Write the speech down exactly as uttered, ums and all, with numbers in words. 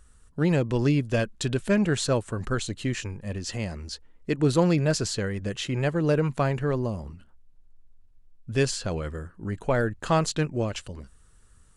Rina believed that to defend herself from persecution at his hands, it was only necessary that she never let him find her alone. This, however, required constant watchfulness.